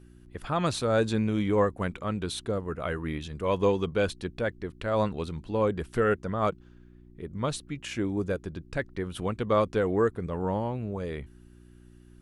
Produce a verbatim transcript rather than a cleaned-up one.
If homicides in New York went undiscovered, I reasoned, although the best detective talent was employed to ferret them out, it must be true that the detectives went about their work in the wrong way.